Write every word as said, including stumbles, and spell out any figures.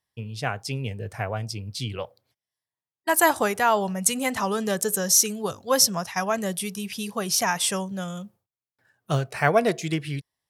一下今年的台湾经济咯。那再回到我们今天讨论的这则新闻，为什么台湾的 G D P 会下修呢？呃，台湾的 G D P